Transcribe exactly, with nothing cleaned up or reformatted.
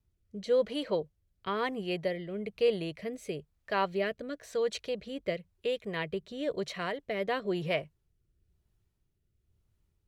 जो भी हो, आन येदरलुंड के लेखन से, काव्यात्मक सोच के भीतर, एक नाटकीय उछाल पैदा हुई है